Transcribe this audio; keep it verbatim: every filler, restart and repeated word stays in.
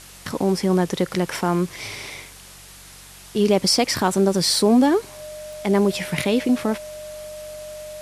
ons heel nadrukkelijk van... jullie hebben seks gehad en dat is zonde. En daar moet je vergeving voor